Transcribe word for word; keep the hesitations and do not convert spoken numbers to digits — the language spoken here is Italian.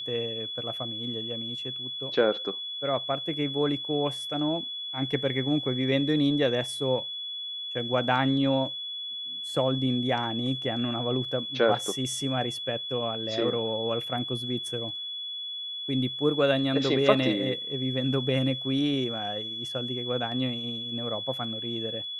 per la famiglia, gli amici e tutto. Certo. Però a parte che i voli costano, anche perché comunque vivendo in India adesso cioè, guadagno soldi indiani che hanno una valuta certo. bassissima rispetto all'euro sì. o al franco svizzero. Quindi pur guadagnando eh sì, bene infatti... e, e vivendo bene qui, ma i soldi che guadagno in Europa fanno ridere.